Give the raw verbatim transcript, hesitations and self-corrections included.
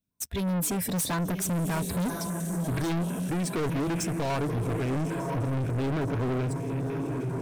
Springen Sie für das Landtagsmandat mit? Ich bringe dreißig Jahre Regierungserfahrung im Verband und im Unternehmen überholen.